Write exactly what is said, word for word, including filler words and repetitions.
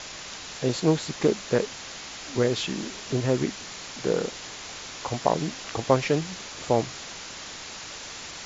And it's no secret that where she inherits the compound, compunction from